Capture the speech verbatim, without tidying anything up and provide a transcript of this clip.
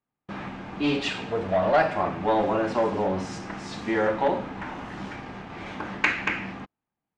each with one electron. Well, when its orbital is spherical,